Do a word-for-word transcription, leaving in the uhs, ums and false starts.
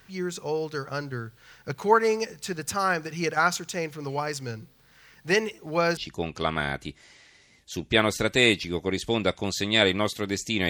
years old or under, according to the time that he had ascertained from the wise men. Then was conclamati. Sul piano strategico corrisponde a consegnare il nostro destino